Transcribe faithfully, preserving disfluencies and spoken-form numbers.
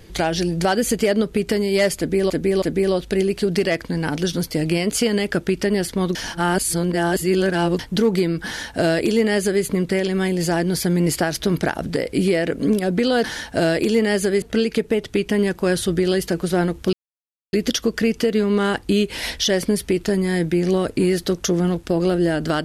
tražili. dvadeset jedno pitanje jeste bilo, bilo, bilo otprilike u direktnoj nadležnosti agencije. Neka pitanja smo odgovorili drugim e, ili nezavisnim telima ili zajedno sa Ministarstvom pravde. Jer bilo je e, ili nezavisno prilike pet pitanja koja su bila iz takozvanog političkog kriterijuma i šesnaest pitanja je bilo iz tog čuvenog poglavlja dvadeset